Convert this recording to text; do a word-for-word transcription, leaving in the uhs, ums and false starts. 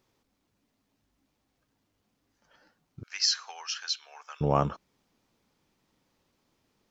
This horse has more than one